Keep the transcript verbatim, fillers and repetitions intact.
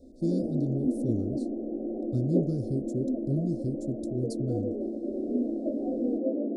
Here and in what follows, I mean by hatred only hatred towards men.